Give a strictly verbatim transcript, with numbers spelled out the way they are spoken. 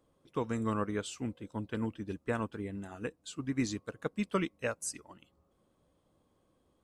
Vengono riassunti i contenuti del piano triennale suddivisi per capitoli e azioni.